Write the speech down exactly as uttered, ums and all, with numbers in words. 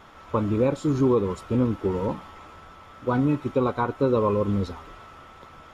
Quan diversos jugadors tenen color, guanya qui té la carta de valor més alt.